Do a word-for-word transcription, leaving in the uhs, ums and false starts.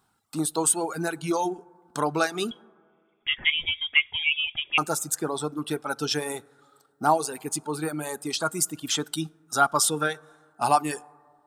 tým s tou svojou energiou problémy. Fantastické rozhodnutie, pretože naozaj, keď si pozrieme tie štatistiky všetky zápasové a hlavne